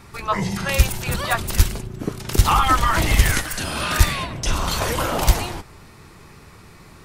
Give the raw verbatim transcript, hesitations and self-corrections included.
We must claim the objective. Armor here! Die, die.